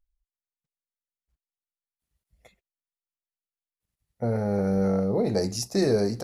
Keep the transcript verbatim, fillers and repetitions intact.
Euh, ouais, il a existé. euh, Ita-